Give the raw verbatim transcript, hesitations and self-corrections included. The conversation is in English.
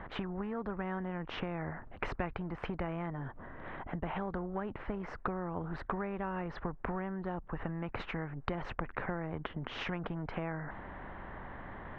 She wheeled around in her chair, expecting to see Diana, and beheld a white-faced girl whose great eyes were brimmed up with a mixture of desperate courage and shrinking terror.